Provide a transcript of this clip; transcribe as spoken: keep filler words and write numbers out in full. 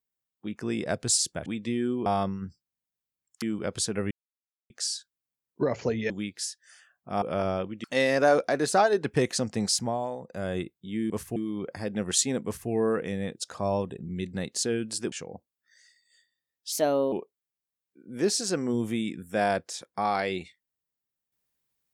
weekly episode. We do um do episode every weeks, roughly yeah. weeks. Uh, uh, we do, and I I decided to pick something small. Uh, you before you had never seen it before, and it's called Midnight Sods. The So, this is a movie that I